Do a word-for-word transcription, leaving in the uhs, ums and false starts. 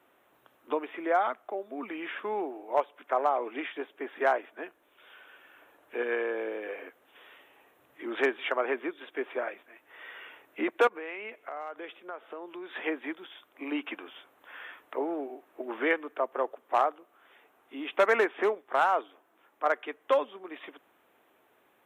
domiciliar como o lixo hospitalar, os lixos especiais, né? É, e os resíduos, chamados resíduos especiais, né? E também a destinação dos resíduos líquidos. Então, o, o governo está preocupado e estabeleceu um prazo para que todos os municípios